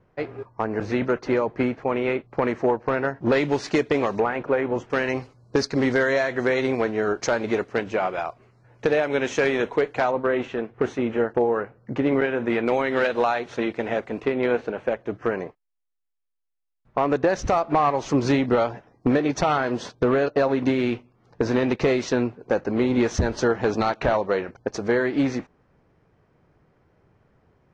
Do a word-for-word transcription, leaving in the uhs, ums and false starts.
on your Zebra T L P twenty-eight twenty-four printer. Label skipping or blank labels printing. This can be very aggravating when you're trying to get a print job out. Today I'm going to show you the quick calibration procedure for getting rid of the annoying red light so you can have continuous and effective printing. On the desktop models from Zebra, many times the red L E D is an indication that the media sensor has not calibrated. It's a very easy